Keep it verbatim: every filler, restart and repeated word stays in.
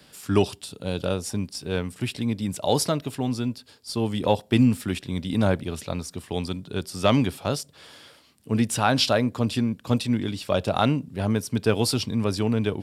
Flucht. Äh, da sind äh, Flüchtlinge, die ins Ausland geflohen sind, sowie auch Binnenflüchtlinge, die innerhalb ihres Landes geflohen sind, äh, zusammengefasst. Und die Zahlen steigen kontinu- kontinuierlich weiter an. Wir haben jetzt mit der russischen Invasion in der